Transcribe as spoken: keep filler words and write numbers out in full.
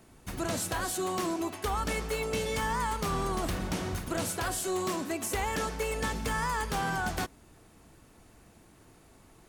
Μπροστά σου μου κόβει τη μιλιά μου, μπροστά σου δεν ξέρω τι να κάνω.